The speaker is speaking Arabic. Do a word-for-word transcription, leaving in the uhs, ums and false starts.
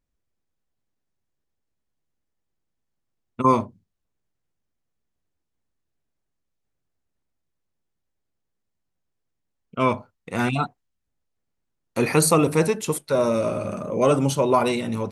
اه. اه يعني الحصة اللي فاتت شفت آه، ولد ما شاء الله عليه، يعني هو